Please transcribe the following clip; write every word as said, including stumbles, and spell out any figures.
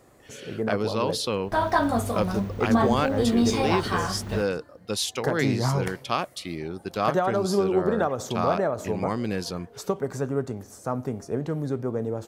I was also ก็กำหนดส่ง of the, I มันพรุ่ง want นี้ to ไม่ใช่เหรอ believe คะ this. The the stories that are taught to you, the doctrines that are taught in Mormonism. Stop exaggerating some things. Every time you